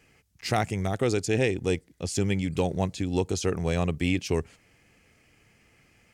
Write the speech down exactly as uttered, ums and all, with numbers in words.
tracking macros, I'd say, hey, like assuming you don't want to look a certain way on a beach or